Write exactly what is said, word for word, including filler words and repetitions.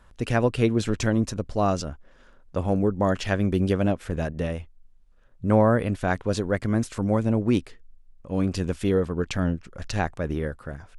The cavalcade was returning to the plaza, the homeward march having been given up for that day. Nor, in fact, was it recommenced for more than a week, owing to the fear of a return attack by the aircraft.